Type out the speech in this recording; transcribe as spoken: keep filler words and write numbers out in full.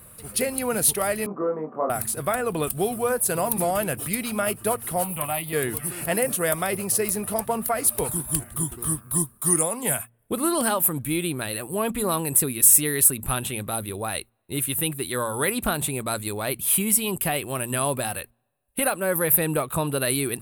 Genuine Australian grooming products available at Woolworths and online at beauty mate dot com dot a u. And enter our mating season comp on Facebook. Good, good, good, good, good on ya. With little help from Beauty Mate, it won't be long until you're seriously punching above your weight. If you think that you're already punching above your weight, Hughesy and Kate want to know about it. Hit up nova f m dot com dot a u and